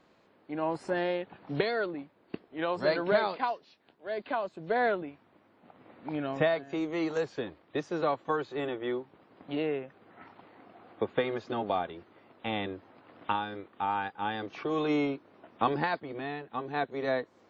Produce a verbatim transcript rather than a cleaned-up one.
You know what I'm saying? Barely. You know what I'm saying? The red couch. Red couch, barely. You know. Tag T V, listen. This is our first interview. Yeah. For Famous Nobody. And I'm I I am truly I'm happy, man. I'm happy that